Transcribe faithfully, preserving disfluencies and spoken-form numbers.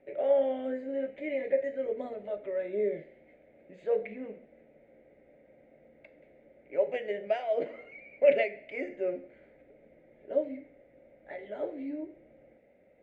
Like, oh, this little kitty. I got this little motherfucker right here. He's so cute. He opened his mouth when I kissed him. I love you. I love you.